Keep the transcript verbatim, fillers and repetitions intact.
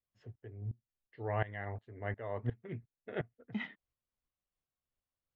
have been drying out in my garden.